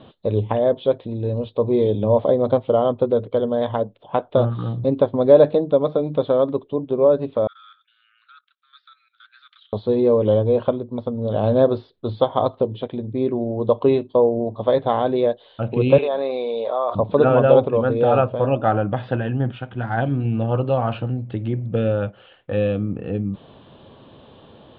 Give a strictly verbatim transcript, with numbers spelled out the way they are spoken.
الحياة بشكل مش طبيعي، اللي هو في أي مكان في العالم تقدر تكلم أي حد. اه حتى اه أنت في مجالك، أنت مثلا أنت شغال دكتور دلوقتي، فالخاصية والعلاجية خلت مثلا العناية بس- بالصحة أكتر بشكل كبير ودقيقة وكفاءتها عالية، وبالتالي اكيد. يعني اه خفضت لا لا، معدلات وكمان تعالى الوفيات، فاهم؟ اتفرج على البحث العلمي بشكل عام النهارده عشان تجيب آه، آم،